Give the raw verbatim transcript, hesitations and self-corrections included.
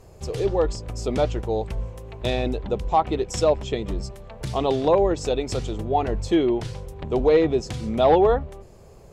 So it works symmetrical, and the pocket itself changes. On a lower setting, such as one or two, the wave is mellower,